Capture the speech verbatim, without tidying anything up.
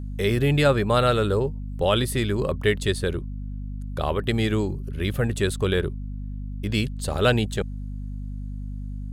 Air India విమానాలలో పాలసీలు update చేసారు, కాబట్టి మీరు రీఫండ్ చేసుకోలేరు. ఇది చాలా నీచం.